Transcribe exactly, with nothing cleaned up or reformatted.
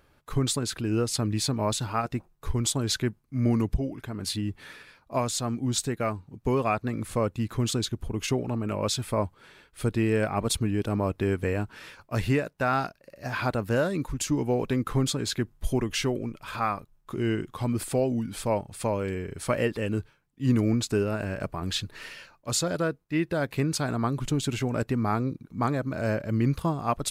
kunstnerisk leder, som ligesom også har det kunstneriske monopol, kan man sige, og som udstikker både retningen for de kunstneriske produktioner, men også for, for det arbejdsmiljø, der måtte være. Og her der har der været en kultur, hvor den kunstneriske produktion har øh, kommet forud for, for, øh, for alt andet i nogle steder af, af branchen. Og så er der det, der kendetegner mange kulturinstitutioner, at det mange, mange af dem er, er mindre